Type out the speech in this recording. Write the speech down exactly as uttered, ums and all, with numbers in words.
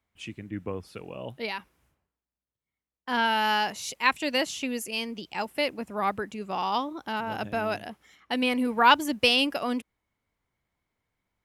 she can do both so well. Yeah. Uh, sh- after this, she was in The Outfit with Robert Duvall, uh, right. about a, a man who robs a bank owned